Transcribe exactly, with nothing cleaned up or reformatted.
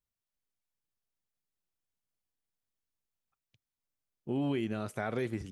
Uy, no, estaba re difícil.